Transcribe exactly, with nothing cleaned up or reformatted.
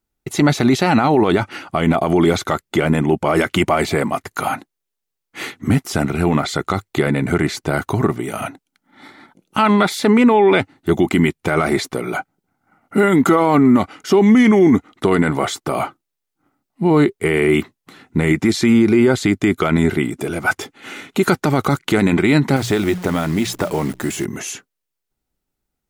etsimässä lisää nauloja, aina avulias Kakkiainen lupaa ja kipaisee matkaan. Metsän reunassa Kakkiainen höristää korviaan. Anna se minulle, joku kimittää lähistöllä. Enkä anna, se on minun, toinen vastaa. Voi ei, neiti Siili ja Sitikani riitelevät. Kikattava Kakkiainen rientää selvittämään, mistä on kysymys.